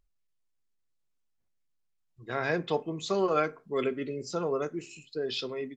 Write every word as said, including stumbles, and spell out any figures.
Ya hem toplumsal olarak böyle bir insan olarak üst üste yaşamayı bir